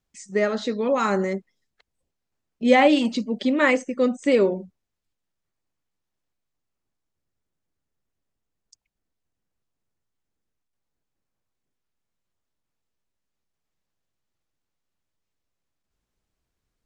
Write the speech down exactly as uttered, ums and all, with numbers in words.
dela chegou lá, né? E aí, tipo, o que mais que aconteceu?